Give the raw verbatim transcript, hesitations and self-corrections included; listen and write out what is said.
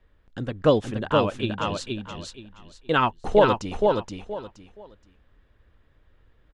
and the gulf and in the our, ages, our ages, in our quality, in our quality, quality.